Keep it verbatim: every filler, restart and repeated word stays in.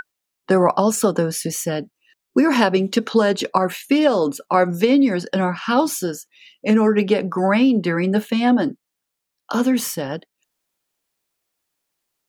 There were also those who said, we are having to pledge our fields, our vineyards, and our houses in order to get grain during the famine. Others said,